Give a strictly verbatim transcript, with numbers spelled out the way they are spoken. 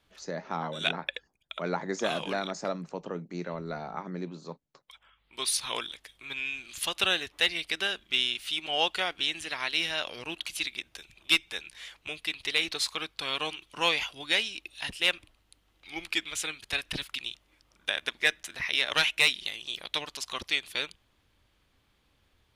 في ساحة لا. ولا ولا احجزها قبلها هقول لك مثلا بفترة كبيرة، ولا اعمل ايه بالظبط؟ بص هقول لك من فترة للتانية كده بي- في مواقع بينزل عليها عروض كتير جدا جدا. ممكن تلاقي تذكرة طيران رايح وجاي هتلاقي ممكن مثلا ب تلات آلاف جنيه. ده ده بجد، ده حقيقة رايح جاي يعني يعتبر تذكرتين، فاهم؟